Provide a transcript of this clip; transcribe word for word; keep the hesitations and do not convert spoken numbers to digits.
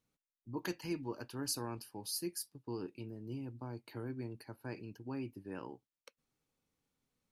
Book a table at a restaurant for six people in a nearby Caribbean cafe in Waiteville